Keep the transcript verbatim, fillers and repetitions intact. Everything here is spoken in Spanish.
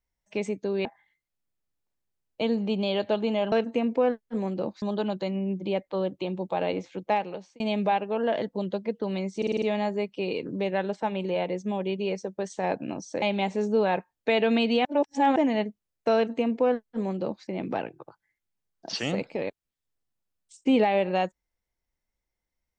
que si tuviera el dinero, todo el dinero, todo el tiempo del mundo, el mundo no tendría todo el tiempo para disfrutarlos. Sin embargo, lo- el punto que tú mencionas de que ver a los familiares morir y eso, pues, ah, no sé, ahí me haces dudar, pero me iría a tener todo el tiempo del mundo, sin embargo, no ¿Sí? sé, creo. Sí, la verdad,